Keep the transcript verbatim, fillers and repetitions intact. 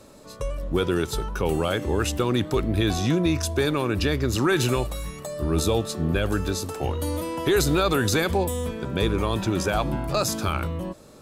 Whether it's a co-write or Stoney putting his unique spin on a Jenkins original, the results never disappoint. Here's another example that made it onto his album, Us Time.